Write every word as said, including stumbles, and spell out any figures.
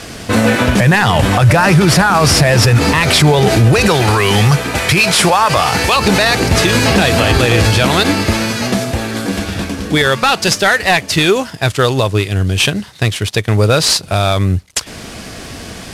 And now, a guy whose house has an actual wiggle room, Pete Schwaba. Welcome back to Nightlight, ladies and gentlemen. We are about to start Act Two after a lovely intermission. Thanks for sticking with us. Um,